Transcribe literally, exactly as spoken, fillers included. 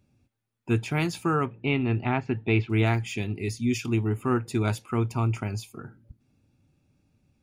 The transfer in an acid-base reaction is usually referred to as proton transfer.